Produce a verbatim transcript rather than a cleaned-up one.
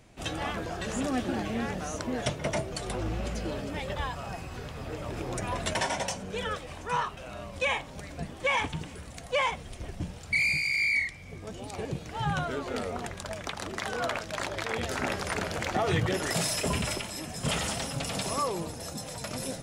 Probably a good reach. Whoa.